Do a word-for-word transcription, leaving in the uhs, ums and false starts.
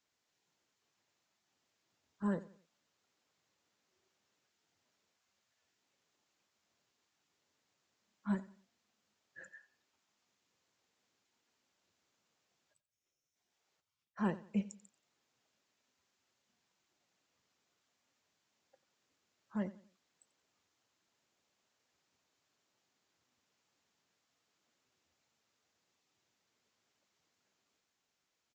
はい。はい。はい。え、はい。